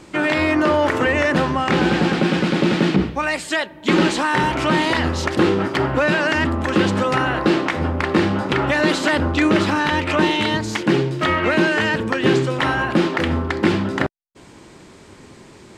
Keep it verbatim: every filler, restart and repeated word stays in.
You ain't no friend of mine. Well, they said you was high class. Well, that was just a lie. Yeah, they said you was high class. Well, that was just a lie.